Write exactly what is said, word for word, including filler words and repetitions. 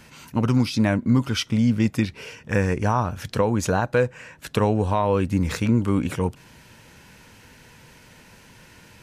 Aber du musst dann möglichst gleich wieder, äh, ja, Vertrauen ins Leben, Vertrauen haben in deine Kinder, weil ich glaube,